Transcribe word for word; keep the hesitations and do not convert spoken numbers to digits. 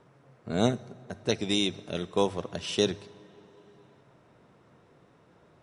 التكذيب، الكفر، الشرك.